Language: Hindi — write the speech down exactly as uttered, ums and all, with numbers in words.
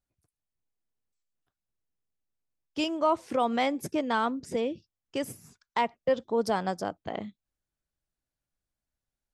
किंग ऑफ रोमांस के नाम से किस एक्टर को जाना जाता है?